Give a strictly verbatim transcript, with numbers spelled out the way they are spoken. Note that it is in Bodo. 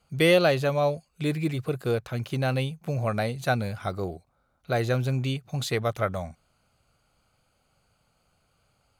बे लाइजामआव लिरगिरिफोरखो थांखिनानै बुंहरनाय जानो हागौ लाइजामजोंदि फंसे बाथ्रा दं